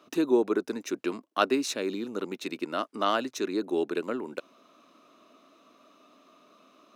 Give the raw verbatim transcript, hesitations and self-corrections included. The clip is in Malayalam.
മധ്യഗോപുരത്തിന് ചുറ്റും അതേ ശൈലിയിൽ നിർമ്മിച്ചിരിക്കുന്ന നാല് ചെറിയ ഗോപുരങ്ങൾ ഉണ്ട്.